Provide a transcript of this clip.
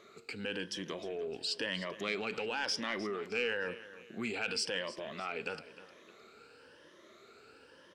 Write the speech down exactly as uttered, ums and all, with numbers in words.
committed to the whole staying up late. Like the last night we were there, we had to stay up all night. That